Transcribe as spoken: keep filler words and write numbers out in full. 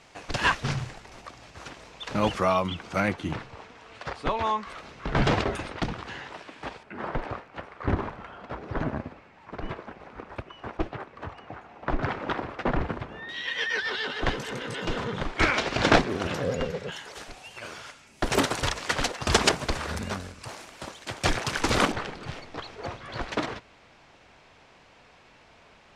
No problem. Thank you. So long.